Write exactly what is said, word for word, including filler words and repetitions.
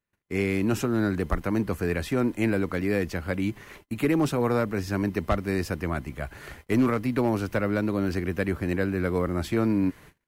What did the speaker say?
eh, no solo en el Departamento Federación, en la localidad de Chajarí, y queremos abordar precisamente parte de esa temática. En un ratito vamos a estar hablando con el secretario general de la Gobernación,